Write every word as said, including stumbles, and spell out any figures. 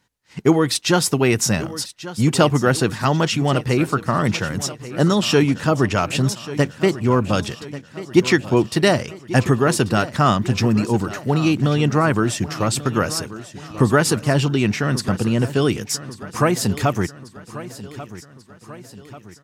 It works just the way it sounds. You tell Progressive how much you want to pay for car insurance, and they'll show you coverage options that fit your budget. Get your quote today at Progressive dot com to join the over twenty-eight million drivers who trust Progressive. Progressive Casualty Insurance Company and Affiliates. Price and coverage. Price and coverage. Price and coverage.